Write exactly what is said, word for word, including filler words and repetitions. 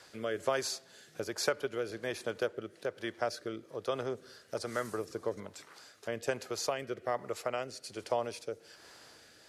In my advice has accepted the resignation of Deputy, Deputy Paschal O'Donoghue as a member of the Government. I intend to assign the Department of Finance to the Taoiseach